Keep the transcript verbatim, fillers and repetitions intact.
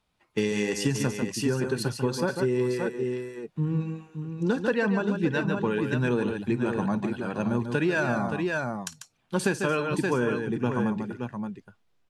eh, ciencia ficción y todas esas cosas, eh, eh, mm, no estaría mal inclinarme por el género de las películas románticas, la verdad. Me gustaría, no sé, saber algún tipo de películas románticas.